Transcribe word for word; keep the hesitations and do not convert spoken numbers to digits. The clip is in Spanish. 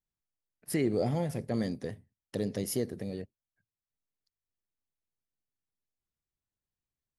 Sí, ajá, exactamente. Treinta y siete tengo yo.